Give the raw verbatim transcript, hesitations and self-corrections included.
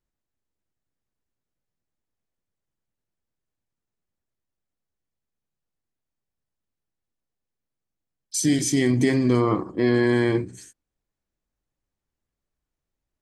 Sí, sí, entiendo. Eh,